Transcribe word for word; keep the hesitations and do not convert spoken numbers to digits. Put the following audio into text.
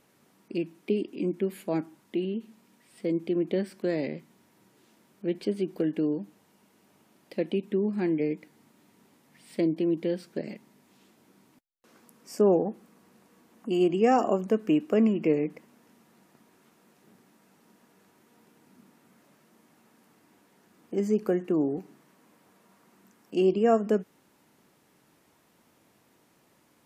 eighty into forty centimeter square, which is equal to thirty-two hundred centimeter square. So, area of the paper needed is equal to area of the